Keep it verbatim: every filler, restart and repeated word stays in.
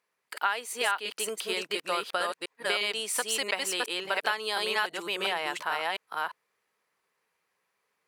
Ice skating کھیل کے طور پر سب سے پہلے برطانیہ میں آیا تھا۔